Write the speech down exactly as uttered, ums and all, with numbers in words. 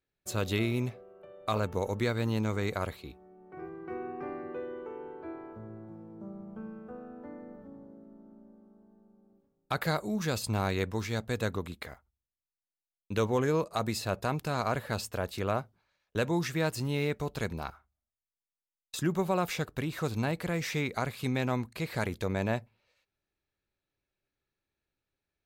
Sa dejín alebo objavenie novej archy. Aká úžasná je Božia pedagogika. Dovolil, aby sa tamtá archa stratila, lebo už viac nie je potrebná. Sľubovala však príchod najkrajšej archy menom Kecharitomene,